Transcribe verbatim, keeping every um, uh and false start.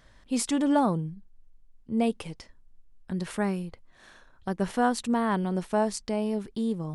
He stood alone, naked and afraid, like the first man on the first day of evil.